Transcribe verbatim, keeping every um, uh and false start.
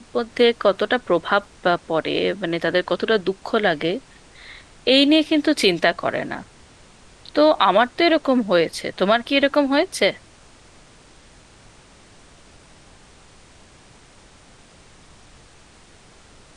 মধ্যে কতটা প্রভাব আহ, পড়ে, মানে তাদের কতটা দুঃখ লাগে, এই নিয়ে কিন্তু চিন্তা করে না। তো আমার তো এরকম হয়েছে, তোমার কি এরকম হয়েছে?